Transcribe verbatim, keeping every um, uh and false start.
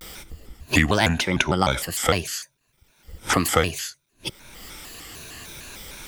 You will enter into a life of faith. From faith.